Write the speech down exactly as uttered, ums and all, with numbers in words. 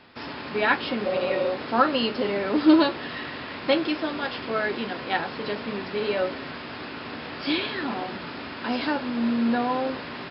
reaction video for me to do. Thank you so much for, you know, yeah, suggesting this video. Damn, I have no